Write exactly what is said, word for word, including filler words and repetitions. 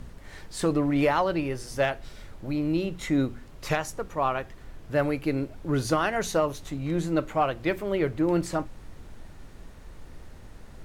So the reality is that we need to test the product, then we can resign ourselves to using the product differently or doing something